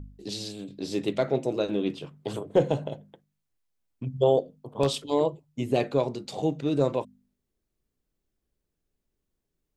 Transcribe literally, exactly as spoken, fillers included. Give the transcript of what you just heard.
j- j'étais pas content de la nourriture. Non, franchement, ils accordent trop peu d'importance.